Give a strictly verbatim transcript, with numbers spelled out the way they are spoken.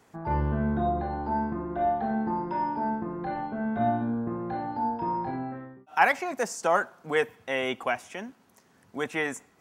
I'd actually like to start with a question, which is,